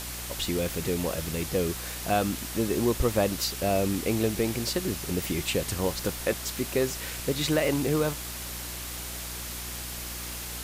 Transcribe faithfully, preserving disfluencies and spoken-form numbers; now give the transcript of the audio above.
obviously UEFA doing whatever they do, um, it will prevent um, England being considered in the future to host events, because they're just letting whoever